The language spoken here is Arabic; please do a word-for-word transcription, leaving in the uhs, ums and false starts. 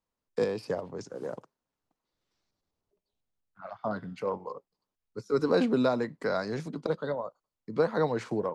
ايش يا عم اسال يا عم. على حاجه ان شاء الله. بس ما تبقاش بالله عليك يعني، شوف جبت لك حاجه، جبت لك حاجه مشهوره.